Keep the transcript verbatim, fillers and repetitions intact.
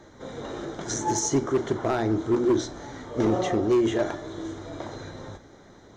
It's the secret to buying booze in Tunisia.